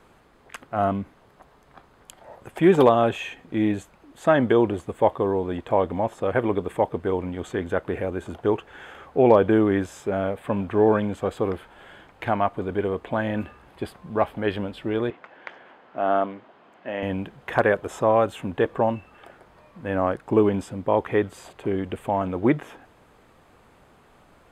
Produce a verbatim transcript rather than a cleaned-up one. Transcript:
Um, the fuselage is same build as the Fokker or the Tiger Moth, so have a look at the Fokker build and you'll see exactly how this is built. All I do is, uh, from drawings, I sort of come up with a bit of a plan, just rough measurements really, um, and cut out the sides from Depron. Then I glue in some bulkheads to define the width.